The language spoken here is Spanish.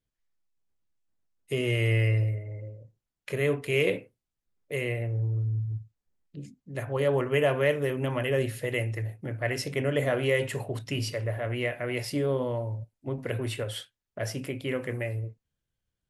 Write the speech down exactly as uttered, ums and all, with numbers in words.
Eh, creo que eh, las voy a volver a ver de una manera diferente. Me me parece que no les había hecho justicia, las había, había sido muy prejuicioso. Así que quiero que me,